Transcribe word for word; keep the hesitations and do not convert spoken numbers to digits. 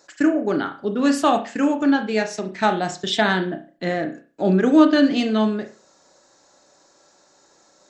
sakfrågorna. Och då är sakfrågorna det som kallas för kärnområden eh, inom